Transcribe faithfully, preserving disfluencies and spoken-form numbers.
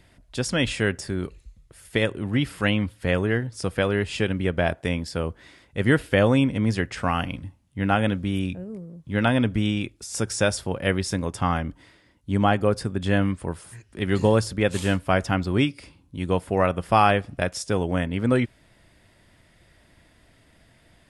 just make sure to fail, reframe failure. So failure shouldn't be a bad thing. So if you're failing, it means you're trying. You're not going to be, Ooh. you're not going to be successful every single time. You might go to the gym for, if your goal is to be at the gym five times a week, you go four out of the five, that's still a win. Even though you